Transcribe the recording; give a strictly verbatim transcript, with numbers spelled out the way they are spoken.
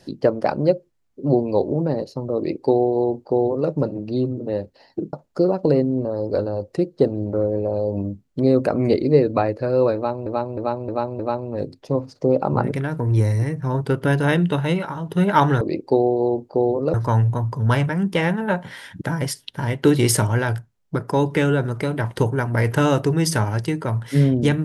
chị trầm cảm nhất, buồn ngủ nè, xong rồi bị cô cô lớp mình ghim nè, bắt- cứ bắt lên là gọi là thuyết trình, rồi là nêu cảm nghĩ về bài thơ, bài văn, bài văn, bài văn, bài văn, bài văn này cho tôi ám Mấy ảnh. cái đó còn dễ thôi, tôi tôi tôi thấy tôi thấy tôi thấy ông là Rồi bị cô cô lớp còn còn còn may mắn chán á. tại tại tôi chỉ sợ là bà cô kêu là mà kêu đọc thuộc lòng bài thơ tôi mới sợ, chứ còn ừ. dăm